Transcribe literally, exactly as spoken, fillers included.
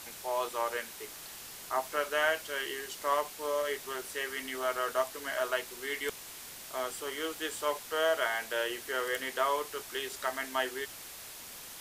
pause or anything. After that uh, you stop, uh, it will save in your uh, document uh, like video. Uh, so use this software, and uh, if you have any doubt, please comment my video.